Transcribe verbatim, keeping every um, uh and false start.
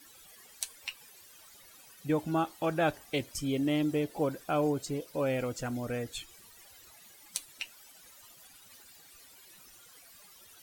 Jok ma odak e tie nembe kod aoche ohero chamo rech.